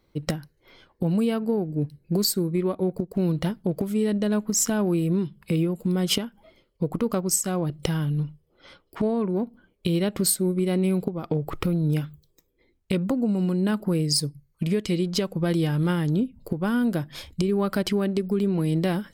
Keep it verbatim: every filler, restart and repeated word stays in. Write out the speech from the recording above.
Eta omuyaga ogwo gusuubirwa okukunta okuviira ddala ku ssaawa emu ey'okumakya okutuuka ku ssaawa ttaano. Ku olwo era tusuubira n'enkuba okutonnya. Ebbugumu mu nnaku ezo lyo terijja kuba ly'amaanyi kubanga liri wakati wa diguli mwenda